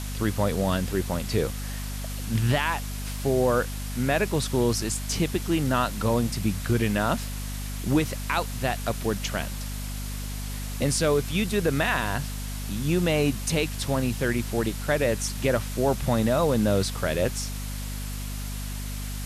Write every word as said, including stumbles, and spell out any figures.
three point one, three point two. That for medical schools is typically not going to be good enough without that upward trend. And so if you do the math, you may take twenty, thirty, forty credits, get a four point oh in those credits,